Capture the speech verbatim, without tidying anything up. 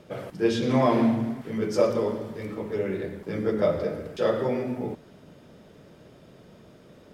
Deci nu am învățat-o din copilărie, din păcate. Și acum,